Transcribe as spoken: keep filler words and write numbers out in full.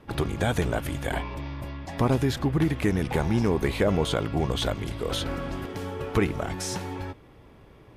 oportunidad en la vida para descubrir que en el camino dejamos algunos amigos. Primax.